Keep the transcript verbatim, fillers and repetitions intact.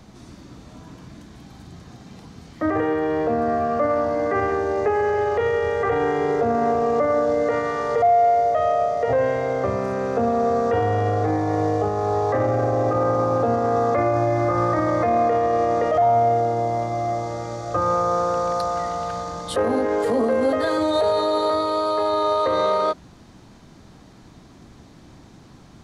좋구나.